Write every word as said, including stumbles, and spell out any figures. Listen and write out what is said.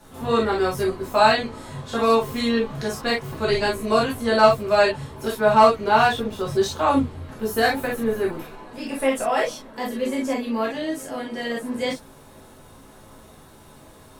und haben mir auch sehr gut gefallen. Ich habe auch viel Respekt vor den ganzen Models, die hier laufen, weil zum Beispiel hautnah, ich würde mich das nicht trauen. Bisher gefällt es mir sehr gut. Wie gefällt es euch? Also wir sind ja die Models und äh, das sind sehr